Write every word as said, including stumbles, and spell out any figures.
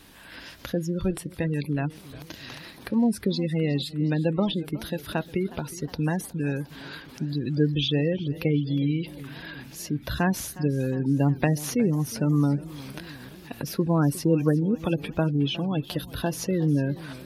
Très heureux de cette période-là. Comment est-ce que j'ai réagi? ben, D'abord, j'ai été très frappée par cette masse de, de, d'objets, de cahiers, ces traces de, d'un passé, en somme, souvent assez éloigné pour la plupart des gens, et qui retraçaient une,